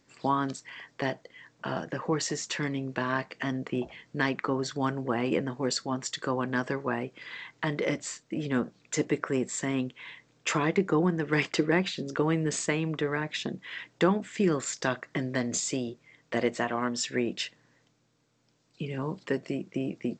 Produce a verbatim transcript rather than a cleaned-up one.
of Wands, that uh, the horse is turning back and the knight goes one way and the horse wants to go another way. And it's, you know, typically it's saying, try to go in the right directions, go in the same direction. Don't feel stuck and then see that it's at arm's reach. You know, the, the, the, the